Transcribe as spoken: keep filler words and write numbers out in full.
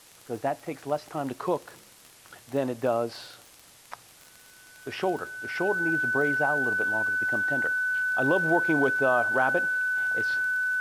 because that takes less time to cook than it does the shoulder. The shoulder needs to braise out a little bit longer to become tender. I love working with uh, rabbit. It's